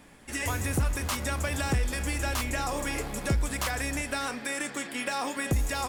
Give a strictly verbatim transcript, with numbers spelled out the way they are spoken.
ਪੰਜ ਸੱਤ ਚੀਜ਼ਾਂ ਪਹਿਲਾਂ ਐਲ ਵੀ ਦਾ ਲੀੜਾ ਹੋਵੇ, ਦੂਜਾ ਕੁਝ ਕਰੇ ਨਹੀਂ ਤਾਂ ਅੰਦਰ ਕੋਈ ਕੀੜਾ ਹੋਵੇ। ਤੀਜਾ